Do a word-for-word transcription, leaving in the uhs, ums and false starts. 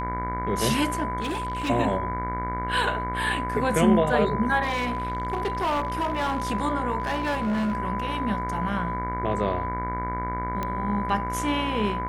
지뢰찾기? 어. 그거 진짜 옛날에 컴퓨터 켜면 기본으로 깔려있는 그런 게임이었잖아. 맞아. 어, 마치